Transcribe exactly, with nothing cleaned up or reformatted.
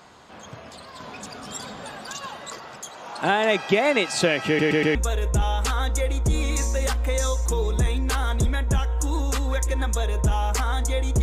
And again it's circular.